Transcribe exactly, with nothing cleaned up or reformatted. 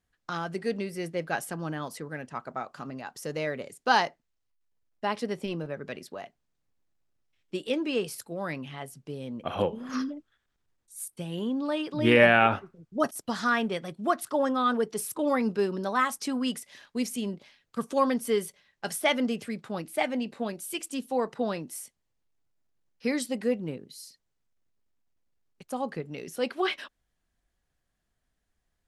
Uh, the good news is they've got someone else who we're going to talk about coming up. So there it is. But back to the theme of Everybody's Wet. The N B A scoring has been oh. insane lately. Yeah. What's behind it? Like, what's going on with the scoring boom? In the last two weeks, we've seen performances of seventy-three points, seventy points, sixty-four points. Here's the good news. It's all good news. Like, what?